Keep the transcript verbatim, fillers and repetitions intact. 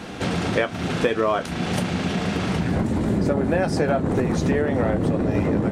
Yep, dead right. So we've now set up the steering ropes on the